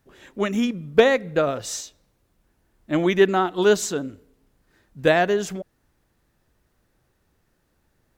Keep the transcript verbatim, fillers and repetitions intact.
when He begged us and we did not listen. That is why